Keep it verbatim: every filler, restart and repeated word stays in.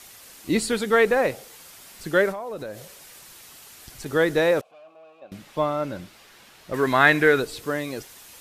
Easter's a great day. It's a great holiday. It's a great day of family and fun and a reminder that spring is